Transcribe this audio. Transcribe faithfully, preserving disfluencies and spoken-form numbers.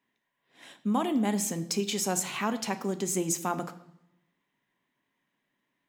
Modern medicine teaches us how to tackle a disease pharmacologically.